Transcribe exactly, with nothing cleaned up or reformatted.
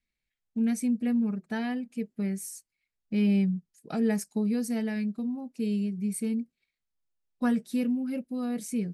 una simple mortal que pues eh, la escogió, o sea, la ven como que dicen cualquier mujer pudo haber sido.